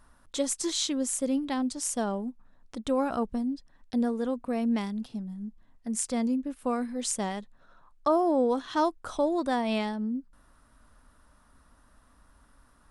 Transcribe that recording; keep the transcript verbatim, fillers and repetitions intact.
Just as she was sitting down to sew, the door opened, and a little gray man came in, and standing before her said, "Oh, how cold I am!"